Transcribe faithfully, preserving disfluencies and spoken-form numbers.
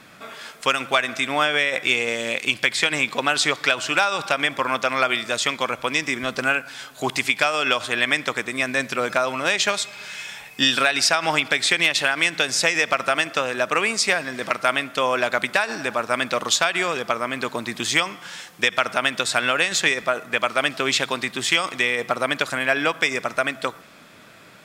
Fueron cuarenta y nueve eh, inspecciones y comercios clausurados, también por no tener la habilitación correspondiente y no tener justificado los elementos que tenían dentro de cada uno de ellos. Realizamos inspección y allanamiento en seis departamentos de la provincia, en el departamento La Capital, departamento Rosario, departamento Constitución, departamento San Lorenzo y departamento Villa Constitución, departamento General López y departamento